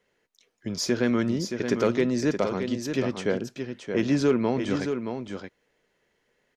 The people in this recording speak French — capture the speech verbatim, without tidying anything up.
Une cérémonie, Une cérémonie était organisée était par un guide spirituel, spirituel et l'isolement durait.